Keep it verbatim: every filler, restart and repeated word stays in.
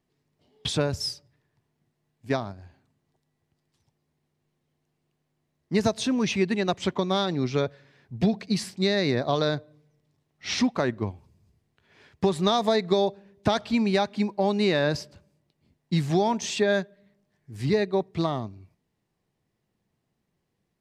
przez wiarę. Nie zatrzymuj się jedynie na przekonaniu, że Bóg istnieje, ale szukaj Go. Poznawaj Go takim, jakim On jest i włącz się w Jego plan.